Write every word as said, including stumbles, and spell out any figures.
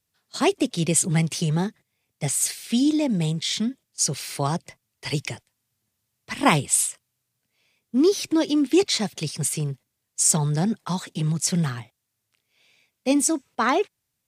Heute geht es um ein Thema, das viele Menschen sofort triggert. Preis. Nicht nur im wirtschaftlichen Sinn, sondern auch emotional. Denn sobald